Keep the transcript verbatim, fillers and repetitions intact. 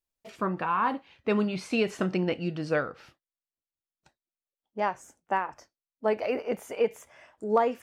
from God than when you see it's something that you deserve. Yes, that. Like it's it's life